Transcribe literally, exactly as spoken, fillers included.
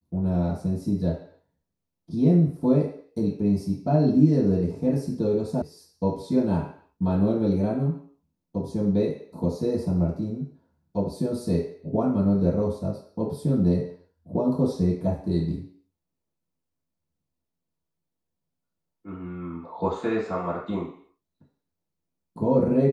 una sencilla. ¿Quién fue el principal líder del ejército de los Andes? Opción A, Manuel Belgrano. Opción B, José de San Martín. Opción C, Juan Manuel de Rosas. Opción D, Juan José Castelli. Mm, José de San Martín. Correcto.